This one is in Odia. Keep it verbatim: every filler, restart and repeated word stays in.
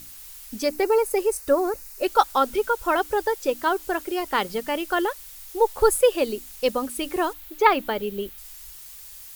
ଯେତେବେଳେ ସେହି ଷ୍ଟୋର୍ ଏକ ଅଧିକ ଫଳପ୍ରଦ ଚେକ୍ଆଉଟ୍ ପ୍ରକ୍ରିୟା କାର୍ଯ୍ୟକାରୀ କଲା, ମୁଁ ଖୁସି ହେଲି ଏବଂ ଶୀଘ୍ର ଯାଇପାରିଲି।